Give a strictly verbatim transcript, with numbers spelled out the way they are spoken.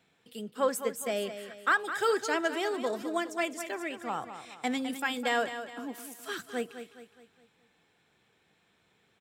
posts that say, I'm a coach, I'm available, who wants my discovery call? And then you find out, oh, fuck, like,